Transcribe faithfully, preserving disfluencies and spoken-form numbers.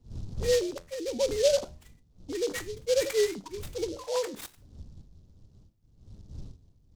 Eh, ¡qué casualidad! ¡Y lo que quisiera que incluso mejor!